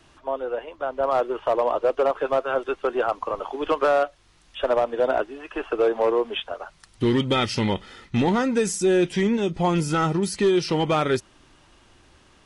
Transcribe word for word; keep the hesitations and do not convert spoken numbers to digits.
الرحمن الرحیم. بنده عرض سلام و ادب دارم خدمت حضرت عالی، همکاران خوبتون و شنوندگان عزیزی که صدای ما رو میشنون. درود بر شما مهندس. تو این پانزده روز که شما بررسی